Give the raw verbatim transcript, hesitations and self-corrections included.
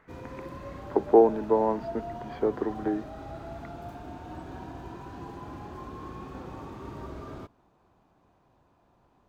Пополни баланс на пятьдесят рублей.